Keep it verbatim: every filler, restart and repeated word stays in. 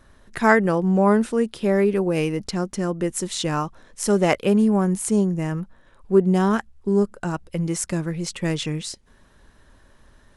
The cardinal mournfully carried away the telltale bits of shell so that anyone seeing them would not look up and discover his treasures.